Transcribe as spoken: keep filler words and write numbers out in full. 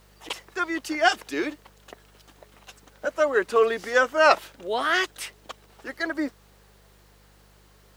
W T F, dude? I thought we were totally B F F. What? You're gonna be